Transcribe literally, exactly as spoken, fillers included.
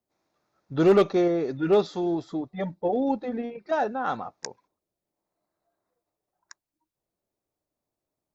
Duró lo que duró su, su tiempo útil y claro, nada más, po.